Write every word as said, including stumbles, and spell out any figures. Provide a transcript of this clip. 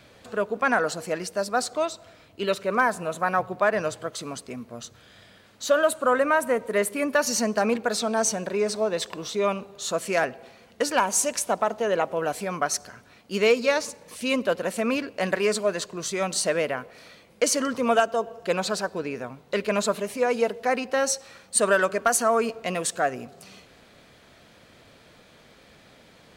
Preocupan a los socialistas vascos y los que más nos van a ocupar en los próximos tiempos. Son los problemas de trescientas sesenta mil personas en riesgo de exclusión social. Es la sexta parte de la población vasca y de ellas ciento trece mil en riesgo de exclusión severa. Es el último dato que nos ha sacudido, el que nos ofreció ayer Cáritas sobre lo que pasa hoy en Euskadi.